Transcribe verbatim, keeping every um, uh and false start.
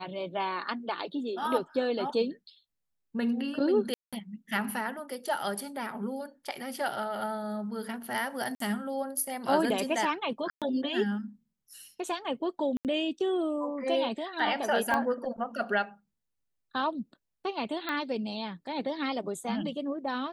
rề rà, anh đại cái gì cũng Ờ, được, chơi là đó. chính. Mình đi mình Cứ tiện khám phá luôn cái chợ ở trên đảo luôn, chạy ra chợ ờ, vừa khám phá vừa ăn sáng luôn, xem ở thôi dân để trên cái đảo sáng ngày cuối cùng như đi, nào. cái sáng ngày cuối cùng đi chứ. Ok, Cái ngày thứ tại hai, em tại sợ vì sáng tao cuối cùng nó cập rập. không, cái ngày thứ hai về nè, cái ngày thứ hai là buổi sáng đi Ừ. cái núi đó,